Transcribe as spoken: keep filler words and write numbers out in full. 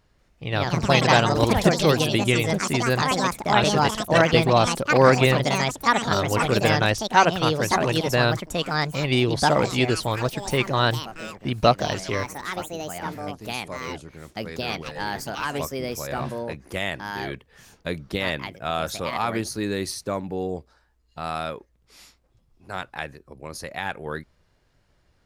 You know, you know complained about them a little bit towards the beginning of the season. Obviously, they lost to Oregon, um, which would have been a nice out-of-conference win for them. Andy, we'll start with you this one. What's your take on the Buckeyes here? So obviously they stumble again. Again. Uh, so obviously they stumble. Again, dude. Again. Uh, so obviously they stumble. Uh, not, I want to say at Oregon.